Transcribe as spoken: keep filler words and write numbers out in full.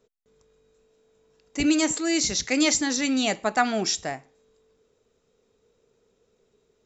ты меня слышишь конечно же нет потому что